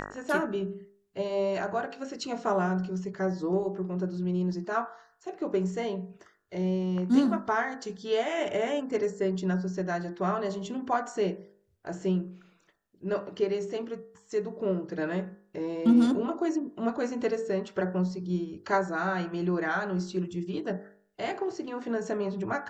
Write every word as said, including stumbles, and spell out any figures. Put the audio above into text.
Você Que sabe, é, agora que você tinha falado que você casou por conta dos meninos e tal, sabe o que eu pensei? É, tem uma hum, parte que é, é interessante na sociedade atual, né? A gente não pode ser, assim, não, querer sempre ser do contra, né? É, uhum, uma coisa, uma coisa interessante para conseguir casar e melhorar no estilo de vida é conseguir um financiamento de uma